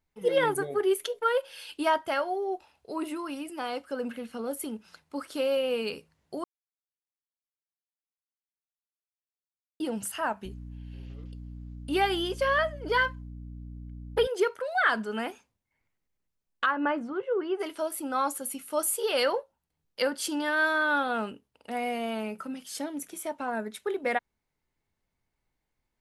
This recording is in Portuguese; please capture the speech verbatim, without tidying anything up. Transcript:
criança, por isso que foi. E até o, o juiz, na época, eu lembro que ele falou assim, porque iam, sabe? Uhum. E aí já, já pendia pra um lado, né? Ah, mas o juiz, ele falou assim, nossa, se fosse eu, eu tinha. É, como é que chama? Esqueci a palavra. Tipo, liberar.